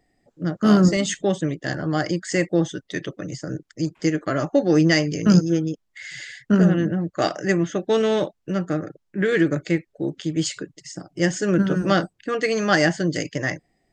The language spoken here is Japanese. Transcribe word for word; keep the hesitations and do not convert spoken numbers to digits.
なんか、選うん。手コースみたいな、まあ、育成コースっていうところにさ、行ってるから、ほぼいないんだよね、うん。家に。だからうん。なんか、でもそこの、なんか、ルールが結構厳しくってさ、休むと、まうん。あ、基本的にまあ休んじゃいけない。